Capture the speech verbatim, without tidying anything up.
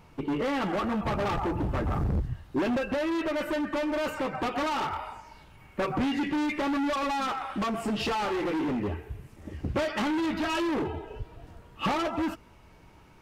Eh, buat nampak lah tu kita. Lendai dengan Kongres ke bakla ke B J P kami menyola mansensyari dari India. Baik hanya jayu habis